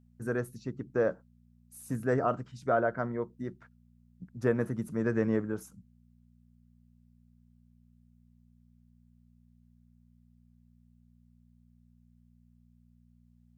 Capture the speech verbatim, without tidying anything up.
resti çekip de sizle artık hiçbir alakam yok deyip cennete gitmeyi de deneyebilirsin.